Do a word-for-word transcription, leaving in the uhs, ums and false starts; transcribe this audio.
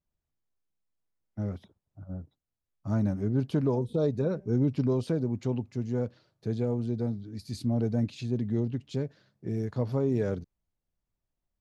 Evet. Evet. Aynen. Öbür türlü olsaydı, öbür türlü olsaydı bu çoluk çocuğa tecavüz eden, istismar eden kişileri gördükçe e, kafayı yerdi.